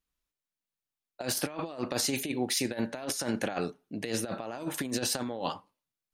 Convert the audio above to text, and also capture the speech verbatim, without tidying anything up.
Es troba al Pacífic occidental central: des de Palau fins a Samoa.